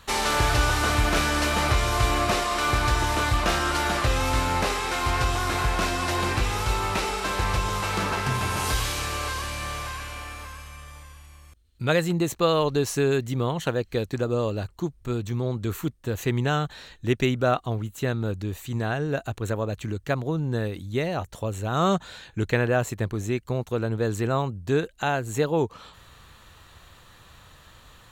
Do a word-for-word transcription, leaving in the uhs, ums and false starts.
Magazine des sports de ce dimanche avec tout d'abord la Coupe du monde de foot féminin. Les Pays-Bas en huitième de finale après avoir battu le Cameroun hier trois à un. Le Canada s'est imposé contre la Nouvelle-Zélande deux à zéro.